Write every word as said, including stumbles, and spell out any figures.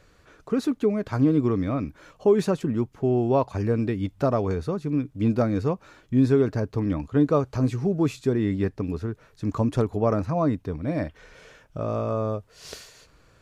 그랬을 경우에 당연히 그러면 허위사실 유포와 관련돼 있다라고 해서 지금 민주당에서 윤석열 대통령 그러니까 당시 후보 시절에 얘기했던 것을 지금 검찰 고발한 상황이기 때문에 어,